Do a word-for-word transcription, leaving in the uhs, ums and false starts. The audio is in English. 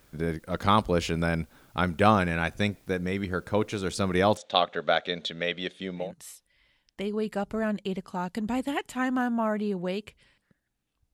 to accomplish, and then I'm done. And I think that maybe her coaches or somebody else talked her back into maybe a few more. They wake up around eight o'clock, and by that time I'm already awake.